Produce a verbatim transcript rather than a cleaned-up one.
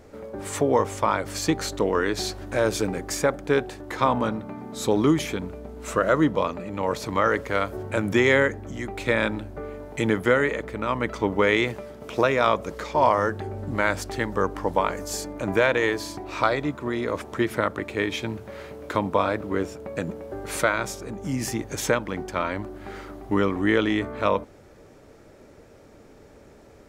four, five, six stories as an accepted common solution for everyone in North America. And there you can, in a very economical way, play out the card mass timber provides. And that is high degree of prefabrication combined with a fast and easy assembling time will really help